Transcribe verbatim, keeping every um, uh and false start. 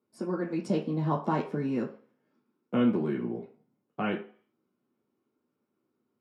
So we're going to be taking to help fight for you. Unbelievable. I